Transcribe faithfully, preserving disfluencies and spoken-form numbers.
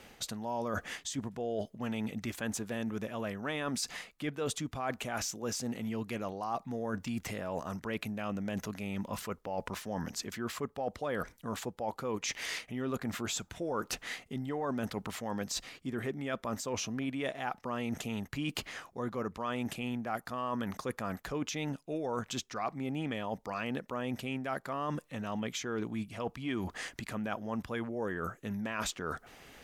Austin Lawler, Super Bowl winning defensive end with the L A Rams. Give those two podcasts a listen and you'll get a lot more detail on breaking down the mental game of football performance. If you're a football player or a football coach and you're looking for support in your mental performance, either hit me up on social media at Brian Cain Peak or go to brian cain dot com and click on coaching, or just drop me an email, brian at brian cain dot com, and I'll make sure that we help you become that one-play warrior and master